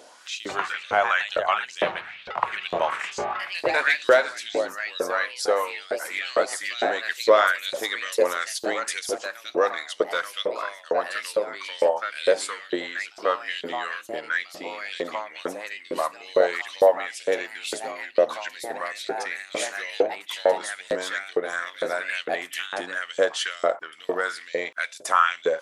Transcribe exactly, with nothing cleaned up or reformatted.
achievers and highlight their unexamined human moments. I think gratitude is important, right? So, I think if I see Jamaican Fly, I think about when I screen tested for runnings, what that felt like. I went to an open call, S O B's club here in New York in nineteen eighty-one. My boy called me and said, hey, this is about the Jamaican roster team. You should go call this woman and put down. And I didn't have an agent, didn't have a headshot, there was no resume at the time that